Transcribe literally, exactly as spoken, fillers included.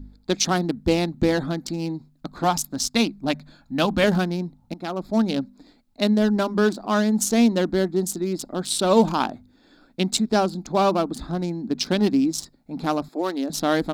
they're trying to ban bear hunting across the state, like no bear hunting in California. And their numbers are insane. Their bear densities are so high. In two thousand twelve, I was hunting the Trinities in California. Sorry if I'm